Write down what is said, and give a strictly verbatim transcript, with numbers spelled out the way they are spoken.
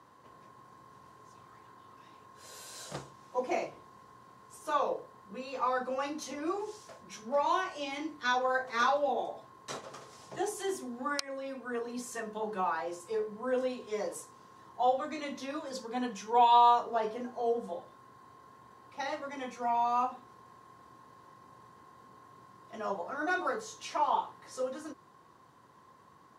Okay, so we are going to draw in our owl. This is really, really simple, guys. It really is. All we're going to do is we're going to draw like an oval. Okay, we're going to draw an oval. And remember, it's chalk, so it doesn't...